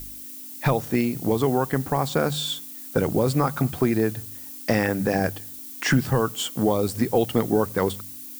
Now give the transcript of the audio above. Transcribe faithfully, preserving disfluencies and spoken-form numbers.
Healthy was a work in process, that it was not completed, and that Truth Hurts was the ultimate work that was